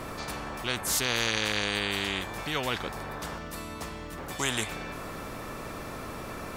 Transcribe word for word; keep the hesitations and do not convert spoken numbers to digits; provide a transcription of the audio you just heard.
Let's say Theo Walcott. Willie.